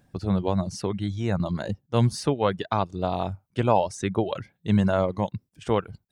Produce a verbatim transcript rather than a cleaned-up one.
på tunnelbanan såg igenom mig. De såg alla glas igår i mina ögon. Förstår du?